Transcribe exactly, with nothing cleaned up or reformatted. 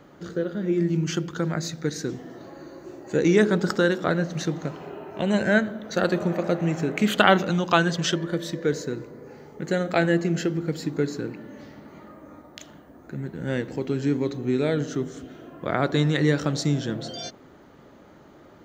تخترقها هي اللي مشبكة مع سوبر سيل، فإياك أن تخترق قناة مشبكة. أنا الآن سأعطيكم فقط مثال كيف تعرف أنه قناة مشبكة بسوبر سيل. مثلا قناتي مشبكة بسوبر سيل كما هاي بروتوجي فوتر فيلاج، شوف وعاطيني عليها خمسين جيمس.